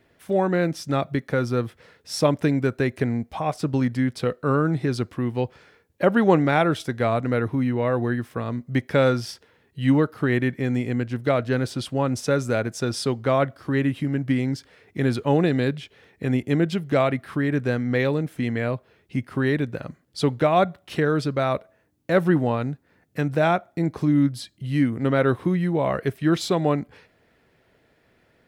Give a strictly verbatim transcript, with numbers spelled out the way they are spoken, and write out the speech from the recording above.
performance, not because of something that they can possibly do to earn his approval. Everyone matters to God, no matter who you are, where you're from, because you were created in the image of God. Genesis one says that. It says, so God created human beings in his own image. In the image of God, he created them, male and female. He created them. So God cares about everyone, and that includes you, no matter who you are. If you're someone...